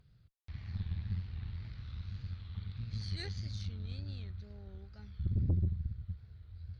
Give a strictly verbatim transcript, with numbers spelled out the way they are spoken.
Все сочинение долго.